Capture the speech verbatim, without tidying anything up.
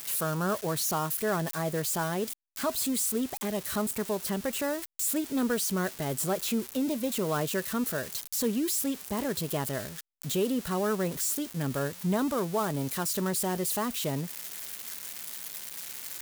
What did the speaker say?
firmer or softer on either side, helps you sleep at a comfortable temperature. Sleep Number smart beds let you individualize your comfort, so you sleep better together. J D Power ranks Sleep Number number one in customer satisfaction